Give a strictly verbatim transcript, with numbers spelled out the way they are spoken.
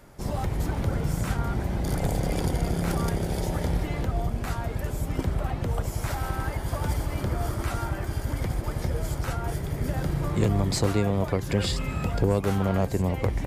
Yan, Ma'am Sally, mga partners. Tawagan muna natin, mga partners.